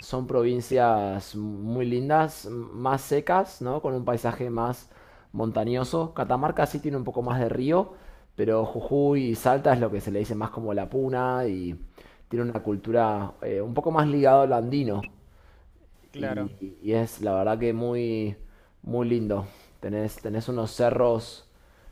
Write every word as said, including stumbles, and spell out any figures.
son provincias muy lindas, más secas, ¿no? Con un paisaje más montañoso. Catamarca sí tiene un poco más de río, pero Jujuy y Salta es lo que se le dice más como la puna y tiene una cultura eh, un poco más ligada al andino. Claro. Y, y es la verdad que muy, muy lindo. Tenés, tenés unos cerros